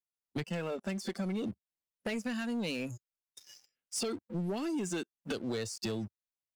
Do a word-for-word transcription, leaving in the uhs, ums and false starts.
Michaela, thanks for coming in. Thanks for having me. So why is it that we're still